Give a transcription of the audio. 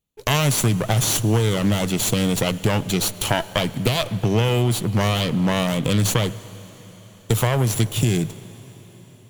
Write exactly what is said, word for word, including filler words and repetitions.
honestly, I swear I'm not just saying this, I don't just talk, like, that blows my mind. And it's like, if I was the kid